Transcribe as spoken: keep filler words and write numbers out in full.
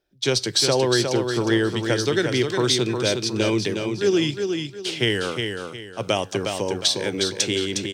just accelerate, just accelerate their career, their career because they're going to be a person, person that's known to really, really care about their about folks their folks and their team. And their team.